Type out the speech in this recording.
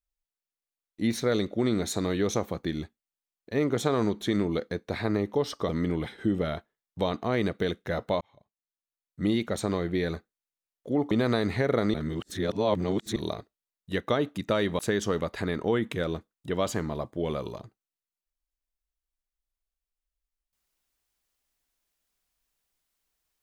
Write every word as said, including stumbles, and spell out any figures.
Israelin kuningas sanoi Josafatille, enkö sanonut sinulle, että hän ei koskaan minulle hyvää, vaan aina pelkkää pahaa. Miika sanoi vielä, kuulkaa, minä näin Herran ilmeyksiä laavnoutsillaan, ja kaikki taivaat seisoivat hänen oikealla ja vasemmalla puolellaan.